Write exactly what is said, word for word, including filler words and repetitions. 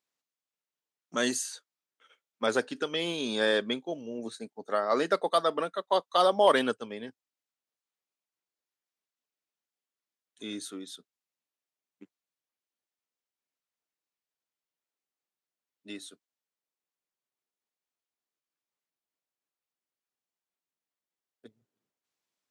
Mas mas aqui também é bem comum você encontrar, além da cocada branca, a cocada morena também, né. Isso, isso. Isso.